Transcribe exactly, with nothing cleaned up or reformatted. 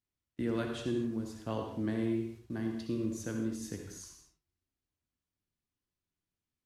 The election was held May nineteen seventy-six.